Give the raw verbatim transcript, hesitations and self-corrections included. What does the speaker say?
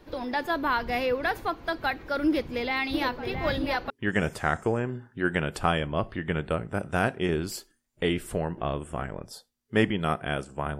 तोंडाचा भाग आहे एवढाच फक्त कट करून घेतलेला आहे आणि आपली कोलंबी आपण You're going to tackle him, you're going to tie him up, you're going to that that is a form of violence. Maybe not as violent